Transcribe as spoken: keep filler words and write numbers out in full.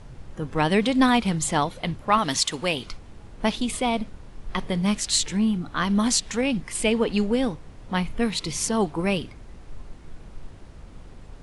The brother denied himself and promised to wait. But he said, "At the next stream I must drink, say what you will. My thirst is so great."